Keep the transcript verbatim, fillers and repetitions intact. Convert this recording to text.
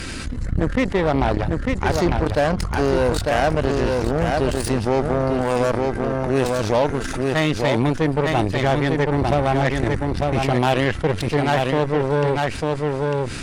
Assim, importante que as câmaras, as juntas desenvolvam estes jogos. Sim, sim, muito importante. Já havia de ter começado há mais tempo. E chamarem os profissionais todos